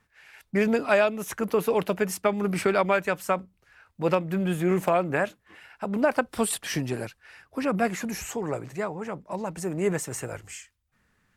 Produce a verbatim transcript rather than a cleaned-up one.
Birinin ayağında sıkıntı olsa ortopedist ben bunu bir şöyle ameliyat yapsam bu adam dümdüz yürür falan der. Ha, bunlar tabii pozitif düşünceler. Hocam belki şunu şu sorulabilir. Ya hocam Allah bize niye vesvese vermiş?